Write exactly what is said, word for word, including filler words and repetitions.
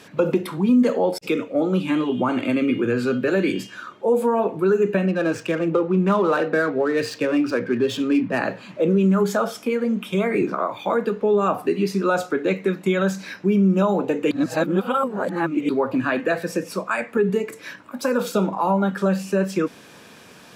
But between the ults, he can only handle one enemy with his abilities. Overall, really depending on his scaling, but we know Lightbearer Warrior scalings are traditionally bad, and we know self-scaling carries are hard to pull off. Did you see the last predictive tier list? We know that they have to work in high deficits, so I predict outside of some Alna clutch sets, he'll